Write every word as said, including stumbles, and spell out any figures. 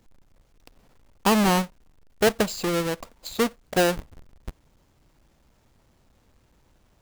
Она, По поселок, Сукко.